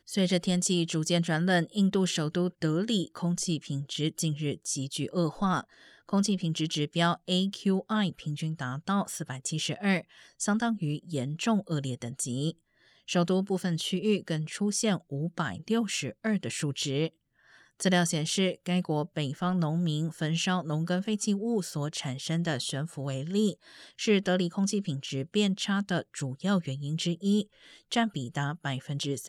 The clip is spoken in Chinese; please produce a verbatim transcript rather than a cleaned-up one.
随着天气逐渐转冷，印度首都德里空气品质近日急剧恶化，空气品质指标 A Q I 平均达到四百七十二，相当于严重恶劣等级。首都部分区域更出现五百六十二的数值。资料显示，该国北方农民焚烧农耕废弃物所产生的悬浮微粒，是德里空气品质变差的主要原因之一，占比达 百分之